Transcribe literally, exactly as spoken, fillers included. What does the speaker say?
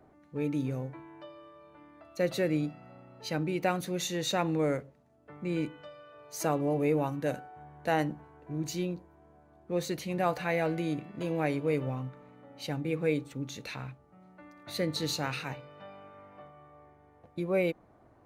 为理由。在这里，想必当初是撒母耳立扫罗为王的，但如今若是听到他要立另外一位王，想必会阻止他，甚至杀害。一位